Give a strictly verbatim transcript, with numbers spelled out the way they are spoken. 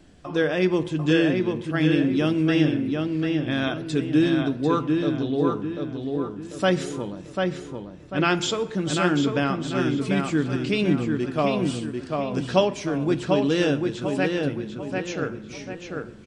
They're able to do able to training do, young men, young men uh, to do uh, the work do of the Lord, of the Lord faithfully, faithfully. And I'm so concerned I'm so about concerned the future about of the kingdom because, because the culture in which we live is affecting the church.